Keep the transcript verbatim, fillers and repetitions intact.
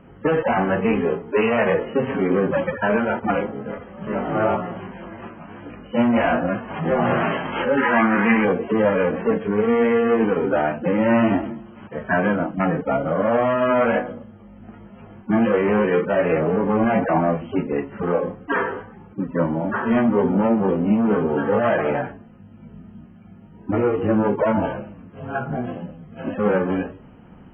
သစ္စာမသိလို့သိရတဲ့ဖြစ်ဆွေလို့တခါတော့မှတ်လိုက်ဘူးတော့ရှင်းကြလားသစ္စာမသိလို့သိရတဲ့ဖြစ်ဆွေလို့သာတယ်တခါတော့မှတ်လိုက်ပါတော့တဲ့မင်းတို့ရိုးရိုးကြတဲ့ဘုဘုံနဲ့တောင်းလို့ရှိတယ်ဆိုတော့ဒီကြောင့်ကျင်းကိုမုန်းကိုညီးလို့ဘဝတွေကမလို့ခြင်းကိုကောင်းတယ်ဆိုရဘူး